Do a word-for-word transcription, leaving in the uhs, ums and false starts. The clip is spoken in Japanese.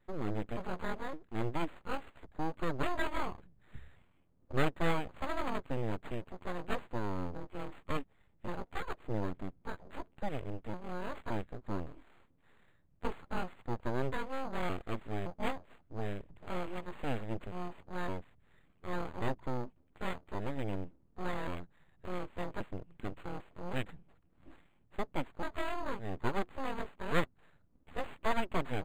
And this is Cooper Window. 毎回、それぞれの国の地域からゲストをお迎えして、ろっかげつにわたったじっくりインタビューをしたいと思います。This is Cooper Window, where every month we never say interviews with our local character living in where Saint Person controls the legend. さて、今回のごがつめでしたが、ぜひ誰かで